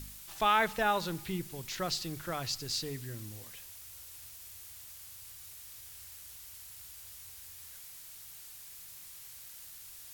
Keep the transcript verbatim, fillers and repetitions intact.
five thousand people trusting Christ as Savior and Lord.